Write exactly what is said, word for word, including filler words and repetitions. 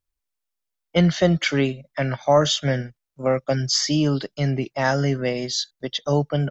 Infantry and horsemen were concealed in the alleyways which opened